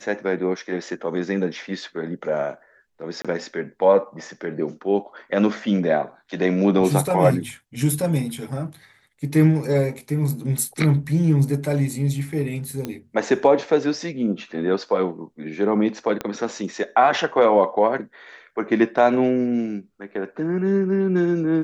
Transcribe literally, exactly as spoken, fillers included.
sete vai dois, acho que deve ser talvez ainda difícil ali para... Talvez você vai se perder, pode se perder um pouco. É no fim dela, que daí mudam os acordes. Justamente, justamente. Uhum. Que tem, é, que tem uns, uns trampinhos, uns detalhezinhos diferentes ali. Mas você pode fazer o seguinte, entendeu? Você pode, geralmente você pode começar assim, você acha qual é o acorde, porque ele tá num... Como é que era?